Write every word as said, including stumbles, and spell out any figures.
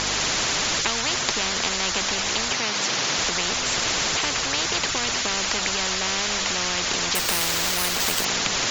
A weekend and negative interest rates have made it worthwhile to be a landlord in Japan once again.